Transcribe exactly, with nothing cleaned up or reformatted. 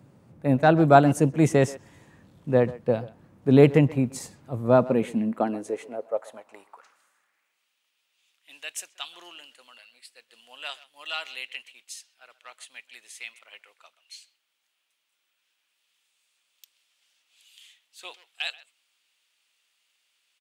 The enthalpy balance simply says that uh, the latent heats of evaporation and condensation are approximately equal. And that's a thumb rule in thermodynamics, that the molar, molar latent heats are approximately the same for hydrocarbons. So, uh,